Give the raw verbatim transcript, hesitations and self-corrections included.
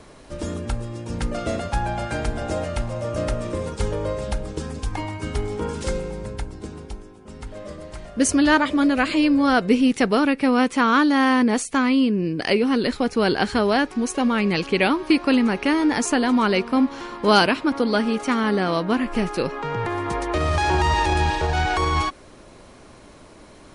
بسم الله الرحمن الرحيم، وبه تبارك وتعالى نستعين. أيها الإخوة والأخوات مستمعين الكرام في كل مكان، السلام عليكم ورحمة الله تعالى وبركاته.